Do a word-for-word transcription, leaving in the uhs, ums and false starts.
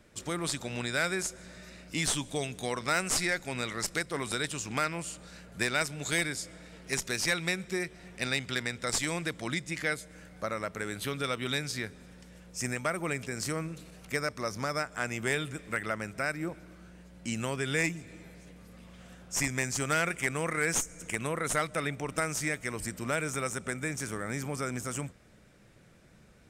Los pueblos y comunidades y su concordancia con el respeto a los derechos humanos de las mujeres, especialmente en la implementación de políticas para la prevención de la violencia. Sin embargo, la intención queda plasmada a nivel reglamentario y no de ley, sin mencionar que no, res, que no resalta la importancia que los titulares de las dependencias y organismos de administración